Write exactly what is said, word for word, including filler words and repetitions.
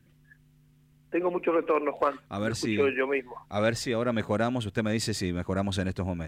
Tengo mucho retorno, Juan. A ver si yo mismo. A ver si ahora mejoramos. Usted me dice si mejoramos en estos momentos.